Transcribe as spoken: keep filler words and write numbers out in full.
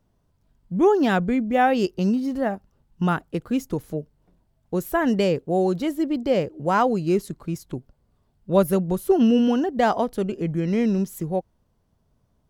Bronya aberbiara ye enyidida ma ekristofo. Osande wo jezi bi de waawo Yesu Kristo. Woze boso mumu ne da otodo aduonu enum si ho.